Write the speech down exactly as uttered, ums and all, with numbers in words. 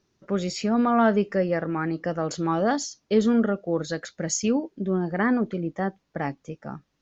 La posició melòdica i harmònica dels modes és un recurs expressiu d'una gran utilitat pràctica.